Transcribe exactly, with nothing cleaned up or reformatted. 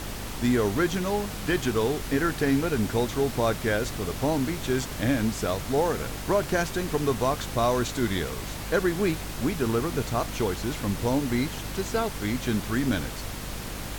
the original digital entertainment and cultural podcast for the Palm Beaches and South Florida. Broadcasting from the Vox Power Studios. Every week, we deliver the top choices from Palm Beach to South Beach in three minutes.